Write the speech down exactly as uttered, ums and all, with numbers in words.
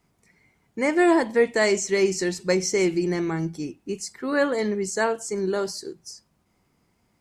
Never advertise razors by saving a monkey. It's cruel and results in lawsuits.